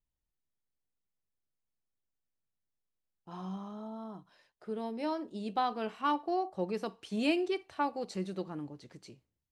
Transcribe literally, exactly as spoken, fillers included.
아, 그러면 이 박을 하고 거기서 비행기 타고 제주도 가는 거지, 그치?